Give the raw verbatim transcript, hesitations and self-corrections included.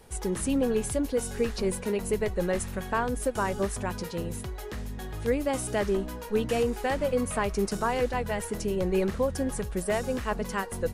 and seemingly simplest creatures can exhibit the most profound survival strategies. Through their study, we gain further insight into biodiversity and the importance of preserving habitats that